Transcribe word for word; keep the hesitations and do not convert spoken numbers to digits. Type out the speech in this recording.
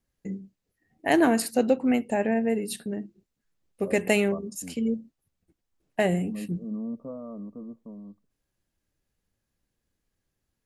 É, não, acho que todo documentário é verídico, né? Porque É, tem eu acho uns que sim. que. É, Mas enfim. eu nunca, nunca vi filme.